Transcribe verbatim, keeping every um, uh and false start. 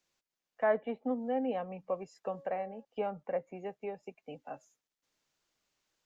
Kaj ĝis nun neniam mi povis kompreni, kion precize tio signifas.